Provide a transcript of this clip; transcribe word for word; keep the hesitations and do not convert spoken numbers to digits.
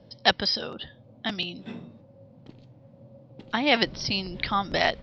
episode. I mean, I haven't seen combat